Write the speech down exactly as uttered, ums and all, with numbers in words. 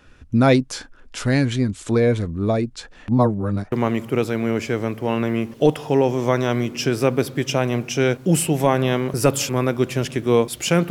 night, transient flares of light. Firmami, które zajmują się ewentualnymi odholowywaniami, czy zabezpieczaniem, czy usuwaniem zatrzymanego ciężkiego sprzętu.